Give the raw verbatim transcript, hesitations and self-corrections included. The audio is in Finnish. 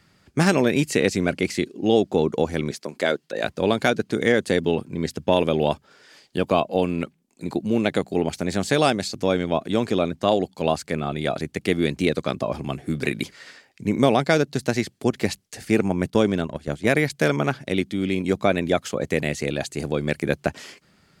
Mähän olen itse esimerkiksi low-code-ohjelmiston käyttäjä. Että ollaan käytetty Airtable-nimistä palvelua, joka on niin kuin mun näkökulmasta, niin se on selaimessa toimiva jonkinlainen taulukkolaskennan ja sitten kevyen tietokantaohjelman hybridi. Niin me ollaan käytetty sitä siis podcast-firmamme toiminnanohjausjärjestelmänä, eli tyyliin jokainen jakso etenee siellä ja siihen voi merkitä, että